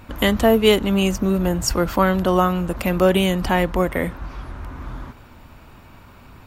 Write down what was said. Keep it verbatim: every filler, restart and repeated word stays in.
Anti-Vietnamese movements were formed along the Cambodian-Thai border.